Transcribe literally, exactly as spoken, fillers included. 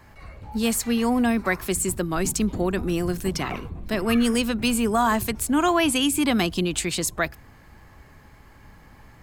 Yes, we all know breakfast is the most important meal of the day. But when you live a busy life, it's not always easy to make a nutritious breakfast.